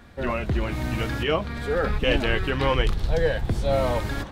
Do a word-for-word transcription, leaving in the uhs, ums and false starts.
Do you want to, do you want to, you know the deal? Sure. Okay, Derek, your moment. Okay, so